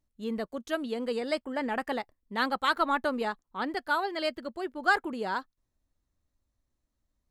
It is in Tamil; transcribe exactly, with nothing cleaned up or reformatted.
இந்த குற்றம் எங்க எல்லைக்குள்ள நடக்கல, நாங்க பாக்க மாட்டோம்யா. அந்த காவல் நிலையத்துக்கு போய் புகார் குடுயா.